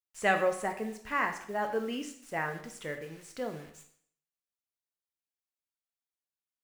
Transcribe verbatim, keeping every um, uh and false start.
Several seconds passed without the least sound disturbing the stillness.